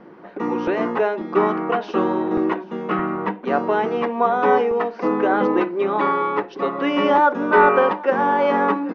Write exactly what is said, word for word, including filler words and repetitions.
Уже как год прошел, я понимаю с каждым днем, что ты одна такая,